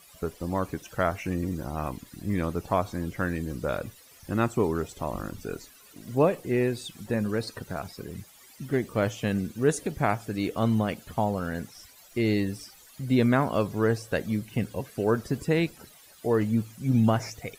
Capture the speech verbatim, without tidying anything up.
that the market's crashing, um, you know, the tossing and turning in bed. And that's what risk tolerance is. What is then risk capacity? Great question. Risk capacity, unlike tolerance, is the amount of risk that you can afford to take or you, you must take.